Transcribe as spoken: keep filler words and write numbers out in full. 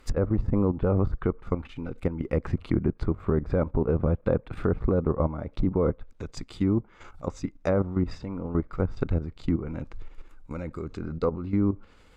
It's every single JavaScript function that can be executed. So for example, if I type the first letter on my keyboard, that's a Q, I'll see every single request that has a Q in it. When I go to the W,